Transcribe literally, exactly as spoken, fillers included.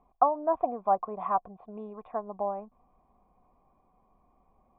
"Oh, nothing is likely to happen to me," returned the boy.